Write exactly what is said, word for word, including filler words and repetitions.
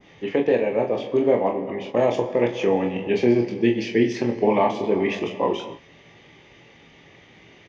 ja Federer hädas põlvevaluga, mis vajas operatsiooni ja seetõttu tegi Šveitslane pooleaastase võistluspausi.